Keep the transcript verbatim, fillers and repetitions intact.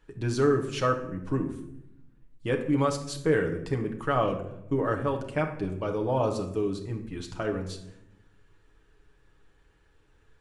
deserve sharp reproof. Yet we must spare the timid crowd who are held captive by the laws of those impious tyrants.